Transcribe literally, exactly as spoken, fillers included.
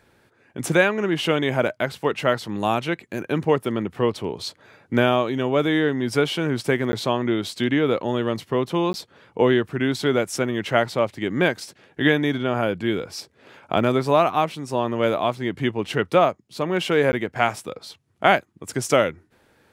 And today I'm going to be showing you how to export tracks from Logic and import them into Pro Tools. Now, you know, whether you're a musician who's taking their song to a studio that only runs Pro Tools, or you're a producer that's sending your tracks off to get mixed, you're going to need to know how to do this. Uh, now, there's a lot of options along the way that often get people tripped up, so I'm going to show you how to get past those. All right, let's get started.